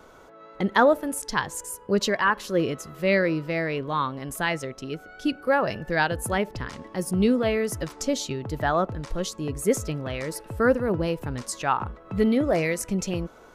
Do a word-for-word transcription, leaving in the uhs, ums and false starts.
An elephant's tusks, which are actually its very, very long incisor teeth, keep growing throughout its lifetime as new layers of tissue develop and push the existing layers further away from its jaw. The new layers contain